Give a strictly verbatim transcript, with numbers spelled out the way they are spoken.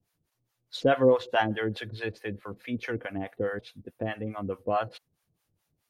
Several standards existed for feature connectors depending on the bus